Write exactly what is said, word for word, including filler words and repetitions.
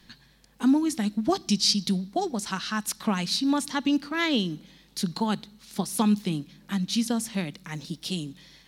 I'm always like, what did she do? What was her heart's cry? She must have been crying to God for something. And Jesus heard and he came.